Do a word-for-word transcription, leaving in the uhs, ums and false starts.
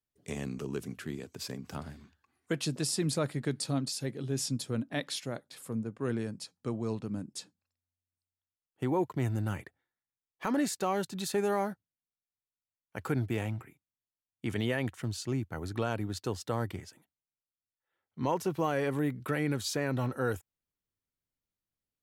and the living tree at the same time. Richard, this seems like a good time to take a listen to an extract from the brilliant Bewilderment. He woke me in the night. How many stars did you say there are? I couldn't be angry. Even yanked from sleep, I was glad he was still stargazing. Multiply every grain of sand on Earth